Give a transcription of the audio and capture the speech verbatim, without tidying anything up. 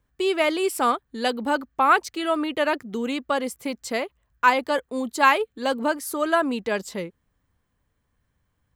Happy वैलीसँ लगभग पाँच किलोमीटरक दूरी पर स्थित छै आ एकर ऊंचाई लगभग सोलह मीटर छै।